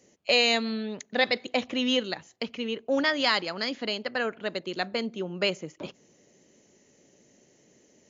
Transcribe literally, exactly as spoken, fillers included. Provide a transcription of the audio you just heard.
Eh, repetir, escribirlas, escribir una diaria, una diferente, pero repetirlas veintiuna veces.